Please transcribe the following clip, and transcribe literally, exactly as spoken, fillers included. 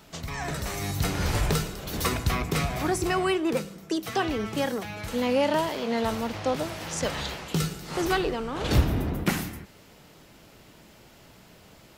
Ahora sí me voy a ir directito al infierno. En la guerra y en el amor todo se vale. Es válido, ¿no?